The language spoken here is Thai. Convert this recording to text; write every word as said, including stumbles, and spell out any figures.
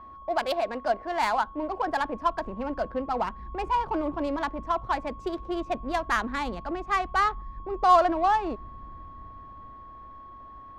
อุบัติเหตุมันเกิดขึ้นแล้วอ่ะมึงก็ควรจะรับผิดชอบกับสิ่งที่มันเกิดขึ้นปะวะไม่ใช่คนนู้นคนนี้มารับผิดชอบคอยเช็ดขี้ขี้เช็ดเยี่ยวตามให้อย่างเงี้ยก็ไม่ใช่ปะมึงโตแล้วนะเว้ย